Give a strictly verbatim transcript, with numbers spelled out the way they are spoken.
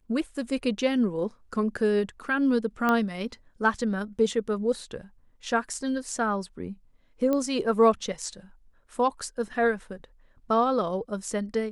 With the Vicar-General concurred Cranmer the Primate, Latimer Bishop of Worcester, Shaxton of Salisbury, Hilsey of Rochester, Fox of Hereford, Barlow of Saint David.